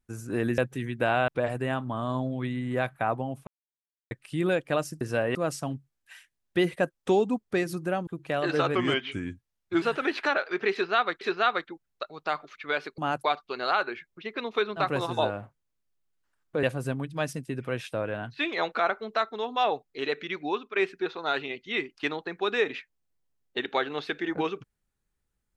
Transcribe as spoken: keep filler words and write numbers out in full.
eles de atividade perdem a mão e acabam fazendo aquilo, aquela situação perca todo o peso dramático que ela deveria Exatamente. ter. Exatamente, cara, eu precisava, precisava que o, ta- o taco tivesse Mata, quatro toneladas. Por que que não fez um não taco normal? precisar. Poderia fazer muito mais sentido pra história, né? Sim, é um cara com um taco normal. Ele é perigoso pra esse personagem aqui que não tem poderes. Ele pode não ser perigoso